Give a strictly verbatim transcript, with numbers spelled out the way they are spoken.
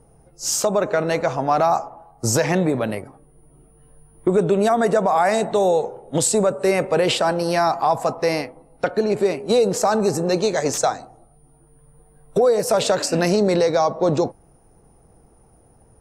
सब्र करने का हमारा जहन भी बनेगा। क्योंकि दुनिया में जब आए तो मुसीबतें, परेशानियां, आफतें, तकलीफें ये इंसान की जिंदगी का हिस्सा है। कोई ऐसा शख्स नहीं मिलेगा आपको जो